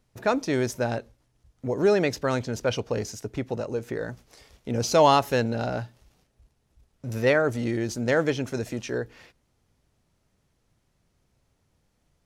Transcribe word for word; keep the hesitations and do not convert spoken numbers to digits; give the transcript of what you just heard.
I've come to is that what really makes Burlington a special place is the people that live here. You know, so often uh, their views and their vision for the future